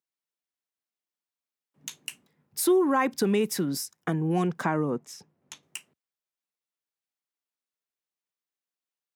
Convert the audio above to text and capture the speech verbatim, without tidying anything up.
Two ripe tomatoes and one carrot.